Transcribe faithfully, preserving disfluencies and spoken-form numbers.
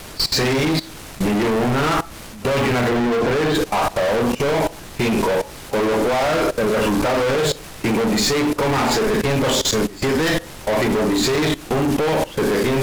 seis, me llevo una, dos y una que me llevo tres, hasta ocho, cinco. Con lo cual, el resultado es cincuenta y seis coma setecientos sesenta y siete o cincuenta y seis punto setecientos